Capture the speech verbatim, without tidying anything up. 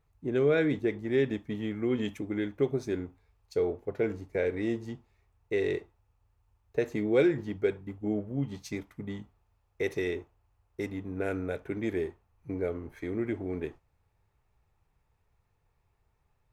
ina wawi jaggirede pijirloji cukalel tokosel caw potalji kareji e tati walji baddi gobuji cirtudi ete edi nanna tondire ngam fewnude hunde